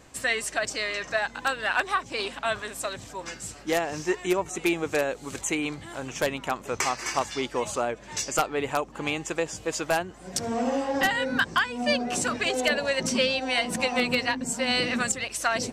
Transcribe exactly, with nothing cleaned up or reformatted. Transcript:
those criteria, but other than that, I'm happy um, with a solid performance. Yeah, and you've obviously been with a with a team and a training camp for the past, past week or so. Has that really helped coming into this this event? Um, I think sort of being together with a team, yeah, it's good, really good atmosphere. Everyone's really excited